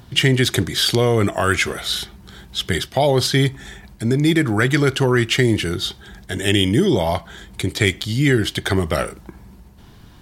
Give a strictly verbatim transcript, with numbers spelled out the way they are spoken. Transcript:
Changes can be slow and arduous. Space policy and the needed regulatory changes and any new law can take years to come about.